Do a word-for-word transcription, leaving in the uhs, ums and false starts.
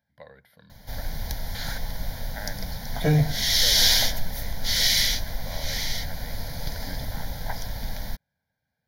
borrowed from friends. And okay.